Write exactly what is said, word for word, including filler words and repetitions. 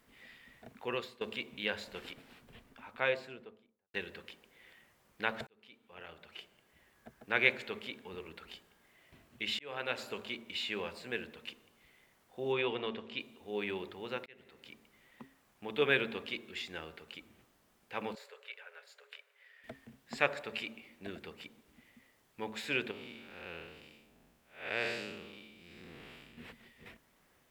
殺すとき、癒すとき、破壊するとき、立てるとき、泣くとき、笑うとき、嘆くとき、踊るとき、石を離すとき、石を集めるとき、抱擁のとき、抱擁を遠ざけるとき、求めるとき、失うとき、保つとき、放つとき、裂くとき、縫うとき、黙するとき、